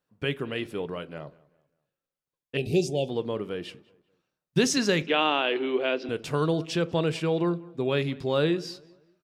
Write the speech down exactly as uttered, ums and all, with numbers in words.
Baker Mayfield right now and his level of motivation. This is a guy who has an eternal chip on his shoulder, the way he plays.